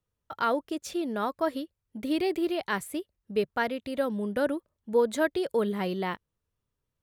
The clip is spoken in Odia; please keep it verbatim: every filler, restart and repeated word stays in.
ଆଉ କିଛି ନ କହି ଧୀରେ ଧୀରେ ଆସି ବେପାରୀଟିର ମୁଣ୍ଡରୁ ବୋଝଟି ଓହ୍ଲାଇଲା ।